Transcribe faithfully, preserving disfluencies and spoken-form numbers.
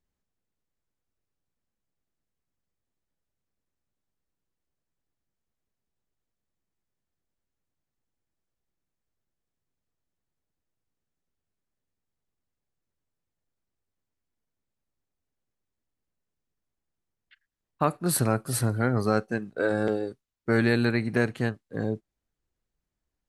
Haklısın haklısın kanka zaten e, böyle yerlere giderken e,